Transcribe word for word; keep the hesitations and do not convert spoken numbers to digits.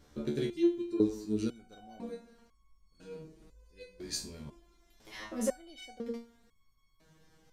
Петриківку, то вже не дарма ми якби існуємо. Взагалі, що